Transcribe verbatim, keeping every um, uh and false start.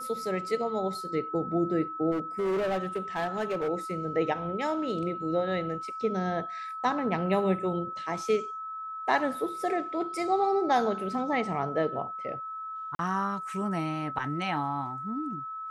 소스를 찍어 먹을 수도 있고 뭐도 있고 그래가지고 좀 다양하게 먹을 수 있는데 양념이 이미 묻어져 있는 치킨은 다른 양념을 좀 다시 다른 소스를 또 찍어 먹는다는 건 좀 상상이 잘 안 되는 것 같아요. 아, 그러네. 맞네요. 음.